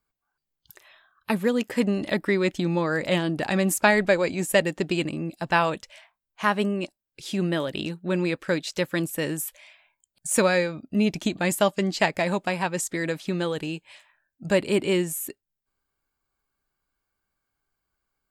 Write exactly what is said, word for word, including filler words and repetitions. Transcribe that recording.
I really couldn't agree with you more. And I'm inspired by what you said at the beginning about having humility when we approach differences. So I need to keep myself in check. I hope I have a spirit of humility. But it is